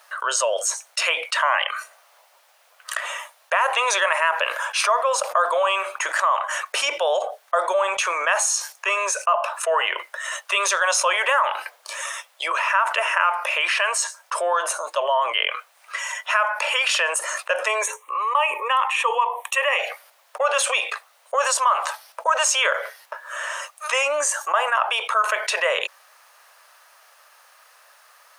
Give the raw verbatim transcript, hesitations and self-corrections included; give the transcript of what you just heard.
results take time. Bad things are going to happen. Struggles are going to come. People are going to mess things up for you. Things are going to slow you down. You have to have patience towards the long game. Have patience that things might not show up today, or this week, or this month, or this year. Things might not be perfect today.